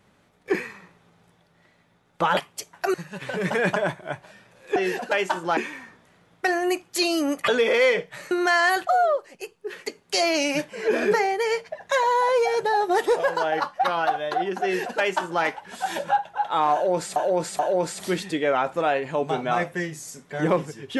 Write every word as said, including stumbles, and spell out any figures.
His face is like. Ali. Oh my god, man! You see his face is like uh, all all all squished together. I thought I'd help my, him out. My face.